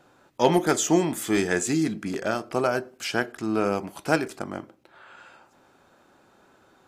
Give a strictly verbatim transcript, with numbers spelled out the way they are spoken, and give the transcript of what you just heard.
أم كلثوم في هذه البيئة طلعت بشكل مختلف تماما.